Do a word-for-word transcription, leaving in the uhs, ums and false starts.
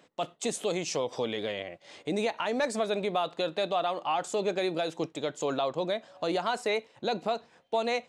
पच्चीस सौ ही शो खोले गए हैं। हिंदी के आईमैक्स वर्जन की बात करते हैं तो अराउंड आठ सौ के करीब गाइस कुछ टिकट सोल्ड आउट हो गए और यहां से लगभग पौने